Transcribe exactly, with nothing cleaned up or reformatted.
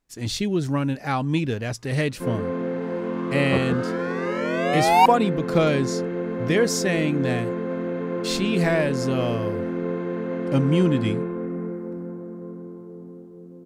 and she was running Alameda. That's the hedge fund. And it's funny because they're saying that she has uh, immunity